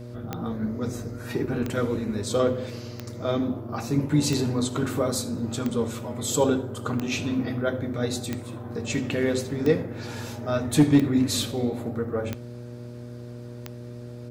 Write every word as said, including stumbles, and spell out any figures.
um, with a fair bit of travel in there. So um, I think pre-season was good for us in, in terms of, of a solid conditioning and rugby base to, to, that should carry us through there. Uh, two big weeks for, for preparation.